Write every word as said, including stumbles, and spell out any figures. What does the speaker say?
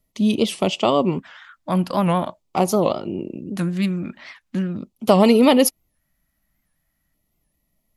die ist verstorben. Und auch noch, also, da, wie, da habe ich immer das